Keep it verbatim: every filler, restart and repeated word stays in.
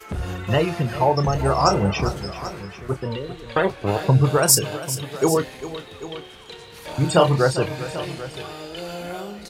Now you can call them on your auto insure with the name from Progressive. It worked. You tell Progressive.